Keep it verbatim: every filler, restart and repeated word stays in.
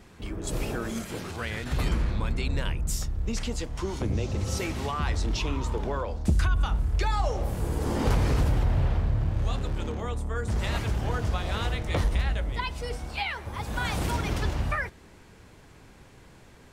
News appearing for brand new Monday nights. These kids have proven they can save lives and change the world. Cover, go! Welcome to the world's first Davenport Bionic Academy. I choose you as my opponent for the first